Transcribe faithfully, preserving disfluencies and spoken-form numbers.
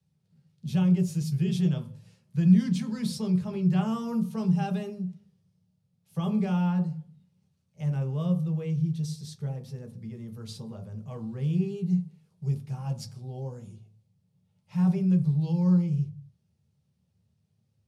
John gets this vision of the new Jerusalem coming down from heaven, from God. And I love the way he just describes it at the beginning of verse eleven. Arrayed with God's glory. Having the glory